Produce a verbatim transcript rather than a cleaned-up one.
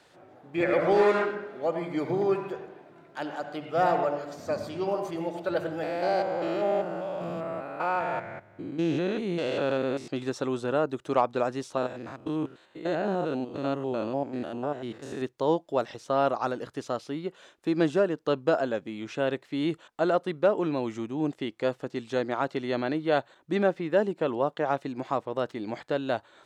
بعقول وبجهود الأطباء والاختصاصيون في مختلف المجالات. مجلس الوزراء دكتور عبد العزيز صالح المحمود هذا المؤتمر هو نوع من أنواع كسر الطوق والحصار على الاختصاصي في مجال الطب الذي يشارك فيه الأطباء الموجودون في كافة الجامعات اليمنية بما في ذلك الواقع في المحافظات المحتلة.